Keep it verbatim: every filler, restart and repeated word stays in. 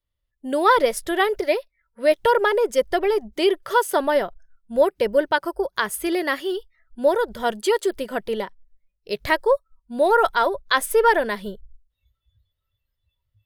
ନୂଆ ରେଷ୍ଟୁରାଣ୍ଟରେ ୱେଟର୍‌ମାନେ ଯେତେବେଳେ ଦୀର୍ଘ ସମୟ ମୋ ଟେବୁଲ୍ ପାଖକୁ ଆସିଲେ ନାହିଁ, ମୋର ଧୈର୍ଯ୍ୟଚ୍ୟୁତି ଘଟିଲା। ଏଠାକୁ ମୋର ଆଉ ଆସିବାର ନାହିଁ।